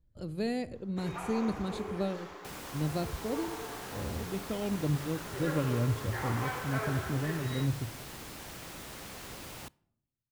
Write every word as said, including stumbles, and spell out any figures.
ומעצים את מה שכבר נבט קודם? בעיקרון גם זה וריאנט שיכול להיות, מה אנחנו רואים, אז באמת